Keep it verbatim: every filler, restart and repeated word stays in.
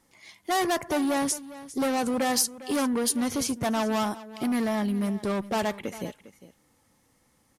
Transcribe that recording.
Las bacterias, levaduras y hongos necesitan agua en el alimento para crecer.